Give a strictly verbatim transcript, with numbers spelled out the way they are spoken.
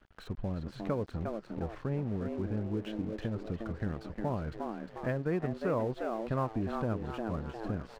supply the skeleton or framework within which the test of coherence applies, and they themselves cannot be established by this test.